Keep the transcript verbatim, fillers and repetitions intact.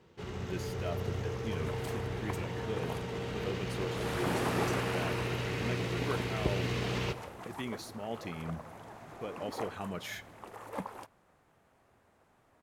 this stuff, to, you know, to the degree that I could with open source release and things like that. And I can remember how it being a small team, but also how much